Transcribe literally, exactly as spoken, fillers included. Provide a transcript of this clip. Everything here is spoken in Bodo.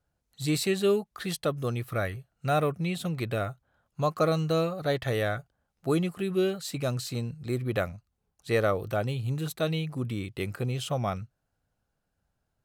जिसेजौ ख्रीष्टाब्दनिफ्राय नारदनि संगीतआ मकरंद रायथाया बयनिख्रुयबो सिगांसिन लिरबिदां जेराव दानि हिंदुस्तानी गुदि देंखोनि समान।